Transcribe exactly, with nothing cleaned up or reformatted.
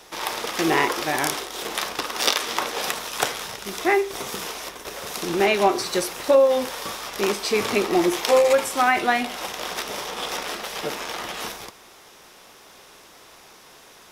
the neck there. Okay, you may want to just pull these two pink ones forward slightly.